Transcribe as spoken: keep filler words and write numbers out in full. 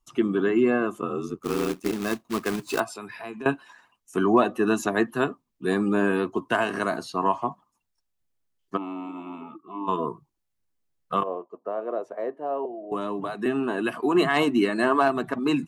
اسكندرية، فذكرياتي هناك ما كانتش أحسن حاجة في الوقت ده ساعتها، لأن كنت هغرق الصراحة. ف اه اه كنت هغرق ساعتها و- وبعدين لحقوني عادي، يعني انا ما ما كملتش.